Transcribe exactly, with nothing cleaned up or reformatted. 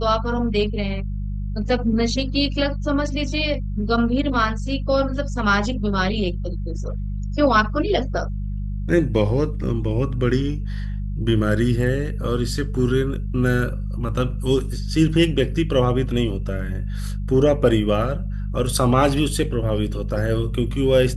तो आप और हम देख रहे हैं, मतलब नशे की एक लत समझ लीजिए गंभीर मानसिक और मतलब सामाजिक बीमारी है एक तरीके से। क्यों, आपको नहीं लगता? नहीं, बहुत बहुत बड़ी बीमारी है। और इससे पूरे न, मतलब वो सिर्फ एक व्यक्ति प्रभावित नहीं होता है, पूरा परिवार और समाज भी उससे प्रभावित होता है, क्योंकि वह इस